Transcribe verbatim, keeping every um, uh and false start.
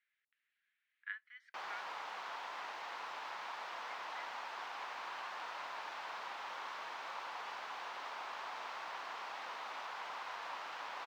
At this cargo...